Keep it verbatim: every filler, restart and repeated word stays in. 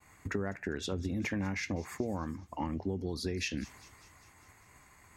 Directors of the International Forum on Globalization.